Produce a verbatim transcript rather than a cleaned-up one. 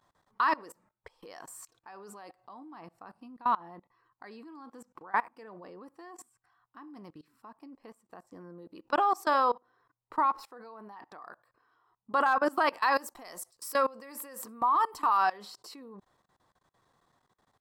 I was pissed. I was like, oh my fucking God, are you going to let this brat get away with this? I'm going to be fucking pissed if that's the end of the movie. But also, props for going that dark. But I was like, I was pissed. So there's this montage to